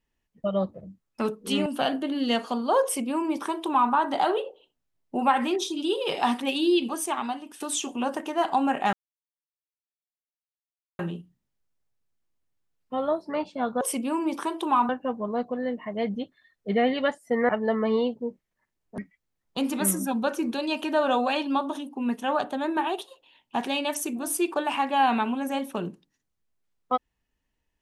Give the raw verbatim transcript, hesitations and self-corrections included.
شوكولاتة. مم. حطيهم في قلب الخلاط، سيبيهم يتخلطوا مع بعض قوي، وبعدين شيليه، هتلاقيه بصي عمل لك صوص شوكولاته كده قمر قوي. خلاص ماشي سيبيهم يتخلطوا مع بعض. هجرب والله كل الحاجات دي. ادعيلي بس ان قبل ما يجوا. انت بس مم. ظبطي الدنيا كده وروقي المطبخ يكون متروق تمام معاكي، هتلاقي نفسك بصي كل حاجه معموله زي الفل.